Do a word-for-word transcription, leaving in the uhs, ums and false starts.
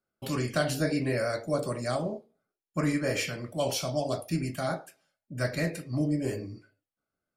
Les autoritats de Guinea Equatorial prohibeixen qualsevol activitat d'aquest moviment.